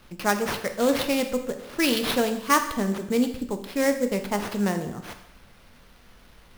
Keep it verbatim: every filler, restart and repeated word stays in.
The Druggist for Illustrated booklet free showing halftones of many people cured with their testimonials.